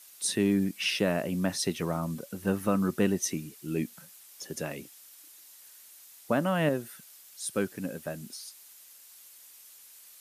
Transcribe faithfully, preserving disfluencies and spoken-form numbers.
to share a message around the vulnerability loop today. When I have spoken at events,